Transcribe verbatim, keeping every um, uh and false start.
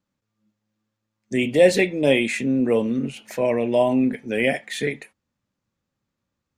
The designation runs for along the exit.